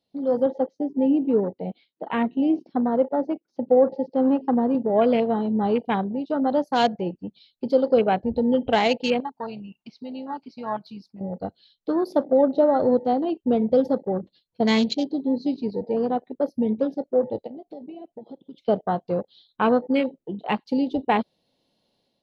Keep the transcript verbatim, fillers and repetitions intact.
लोग अगर सक्सेस नहीं भी होते हैं तो एटलीस्ट हमारे पास एक सपोर्ट सिस्टम है, एक हमारी वॉल है, वहाँ हमारी फैमिली जो हमारा साथ देगी कि चलो कोई बात नहीं, तुमने ट्राई किया ना, कोई नहीं, इसमें नहीं हुआ किसी और चीज में होगा। तो वो सपोर्ट जब होता है ना, एक मेंटल सपोर्ट, फाइनेंशियल तो दूसरी चीज होती है, अगर आपके पास मेंटल सपोर्ट होता है ना तो भी आप बहुत कुछ कर पाते हो। आप अपने एक्चुअली जो